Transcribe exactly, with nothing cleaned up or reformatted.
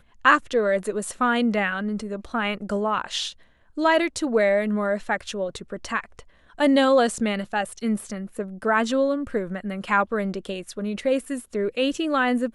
Afterwards it was fined down into the pliant galoche, lighter to wear and more effectual to protect, a no less manifest instance of gradual improvement than Cowper indicates when he traces through eighteen lines of